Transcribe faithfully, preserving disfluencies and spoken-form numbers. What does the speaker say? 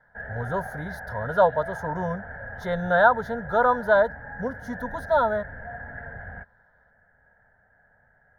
म्हजो फ्रीज थंड जावपाचो सोडून चेन्नया भशेन गरम जायत म्हूण चिंतूंकच ना हावें.